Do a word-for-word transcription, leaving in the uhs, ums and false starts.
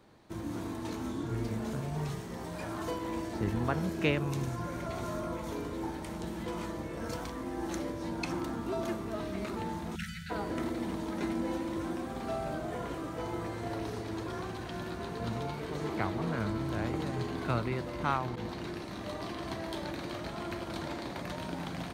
Tiệm bánh kem. Cổng nè để Koreatown.